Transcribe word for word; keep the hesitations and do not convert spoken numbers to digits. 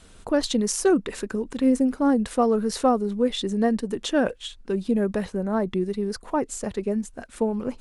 The question is so difficult that he is inclined to follow his father's wishes and enter the church, though you know better than I do that he was quite set against that formerly.